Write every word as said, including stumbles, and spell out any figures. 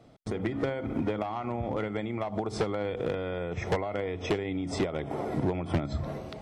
De la anul revenim la bursele școlare cele inițiale. Vă mulțumesc.